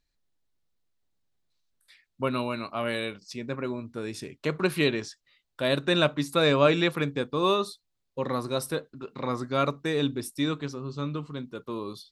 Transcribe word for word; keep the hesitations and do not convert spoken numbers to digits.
Bueno, bueno, a ver, siguiente pregunta. Dice, ¿qué prefieres? ¿Caerte en la pista de baile frente a todos o rasgaste, rasgarte el vestido que estás usando frente a todos?